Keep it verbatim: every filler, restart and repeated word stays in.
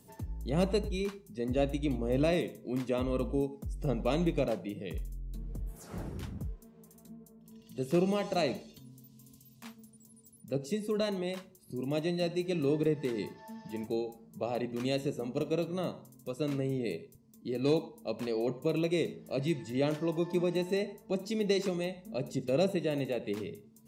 यहाँ तक कि जनजाति की महिलाएं उन जानवरों को स्तनपान भी कराती है। The Surma tribe. दक्षिण सूडान में सुरमा जनजाति के लोग रहते हैं, जिनको बाहरी दुनिया से संपर्क रखना पसंद नहीं है। ये लोग अपने ओठ पर लगे अजीब जियांट लोगों की वजह से पश्चिमी देशों में अच्छी तरह से जाने जाते हैं।